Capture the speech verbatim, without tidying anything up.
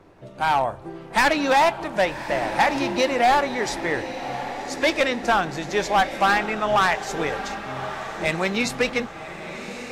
Power. How do you activate that? How do you get it out of your spirit? Speaking in tongues is just like finding a light switch. And when you speak in